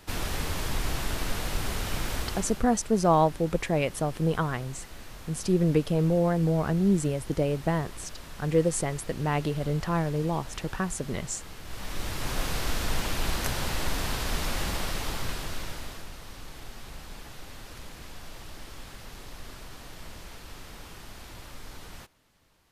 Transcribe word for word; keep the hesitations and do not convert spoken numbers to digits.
A suppressed resolve will betray itself in the eyes, and Stephen became more and more uneasy as the day advanced, under the sense that Maggie had entirely lost her passiveness.